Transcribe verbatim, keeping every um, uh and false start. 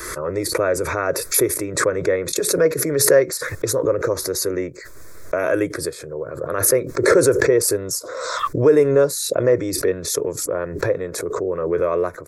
And these players have had fifteen, twenty games just to make a few mistakes. It's not going to cost us a league Uh, a league position or whatever. And I think because of Pearson's willingness, and maybe he's been sort of um, painted into a corner with our lack of